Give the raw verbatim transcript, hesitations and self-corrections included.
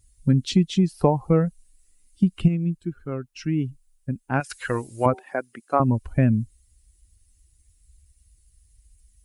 When Chi-Chi saw her, he came into her tree and asked her what had become of him.